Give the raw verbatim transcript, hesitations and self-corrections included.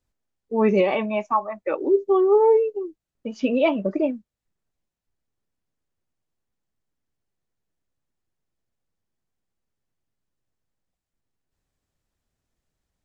Ui thế là em nghe xong em kiểu ui thôi ơi, thế chị nghĩ anh có thích em?